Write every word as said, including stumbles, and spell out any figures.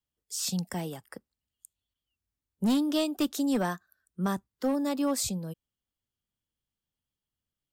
新海訳。人間的には真っ当な良心の